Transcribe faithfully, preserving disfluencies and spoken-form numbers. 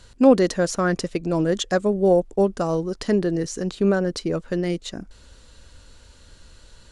nor did her scientific knowledge ever warp or dull the tenderness and humanity of her nature.